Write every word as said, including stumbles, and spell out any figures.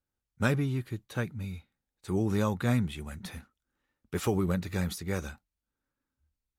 Maybe you could take me to all the old games you went to, before we went to games together.